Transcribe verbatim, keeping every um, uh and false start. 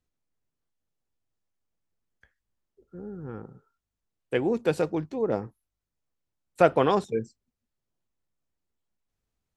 Ah, ¿te gusta esa cultura? O sea, ¿conoces?